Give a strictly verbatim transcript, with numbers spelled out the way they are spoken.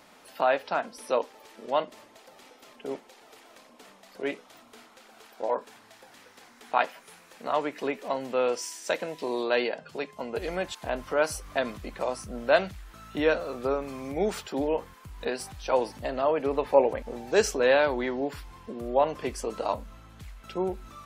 five times. So one, two, three, four, five. Now we click on the second layer, click on the image and press M, because then here the move tool is chosen. And now we do the following. This layer we move one pixel down, two,